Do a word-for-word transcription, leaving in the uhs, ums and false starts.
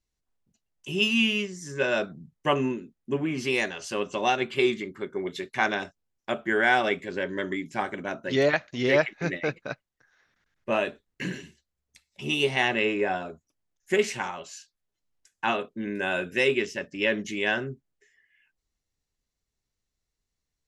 he's uh, from Louisiana, so it's a lot of Cajun cooking, which is kind of up your alley because I remember you talking about the yeah, yeah. But he had a uh, fish house out in uh, Vegas at the M G M.